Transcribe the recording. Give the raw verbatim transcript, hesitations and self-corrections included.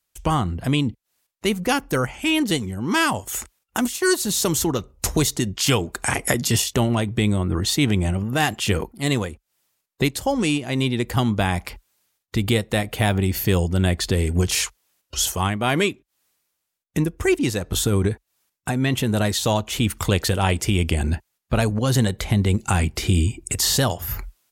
respond. I mean, they've got their hands in your mouth. I'm sure this is some sort of twisted joke. I, I just don't like being on the receiving end of that joke. Anyway, they told me I needed to come back to get that cavity filled the next day, which was fine by me. In the previous episode, I mentioned that I saw Chief Clicks at I T again, but I wasn't attending I T itself.